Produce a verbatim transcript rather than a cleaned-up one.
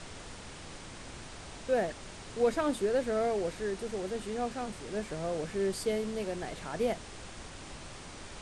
对，我上学的时候，我是就是我在学校上学的时候，我是先那个奶茶店，